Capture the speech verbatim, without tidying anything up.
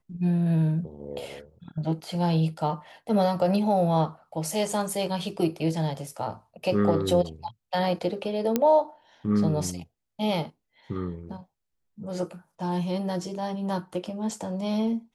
うん。おどっちがいいか。でもなんか日本はこう生産性が低いって言うじゃないですか。ー、結構長時間うん、働いてるけれども、うそのせ、ん、ね、うん。なむず大変な時代になってきましたね。